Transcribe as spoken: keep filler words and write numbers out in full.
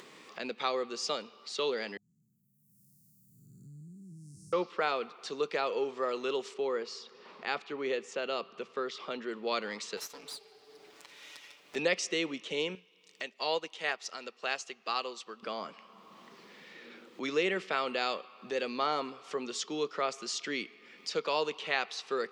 and the power of the sun, solar energy. So proud to look out over our little forest after we had set up the first hundred watering systems. The next day we came, and all the caps on the plastic bottles were gone. We later found out that a mom from the school across the street took all the caps for a